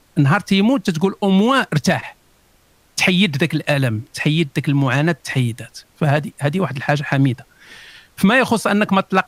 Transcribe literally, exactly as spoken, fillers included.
نهار تيموت تتقول اوموا ارتاح، تحيد ذاك الالم، تحيد ذاك المعاناه، تحيدات. فهذه هذه واحد الحاجه حميده. فيما يخص انك ما تطلق